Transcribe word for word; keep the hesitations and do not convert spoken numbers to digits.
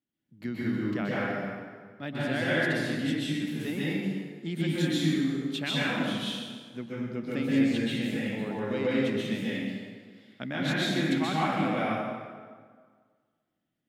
Goo goo gaga. My desire is to get you to think, even to challenge the, the, the things that you think or the way that you think. I'm actually talking about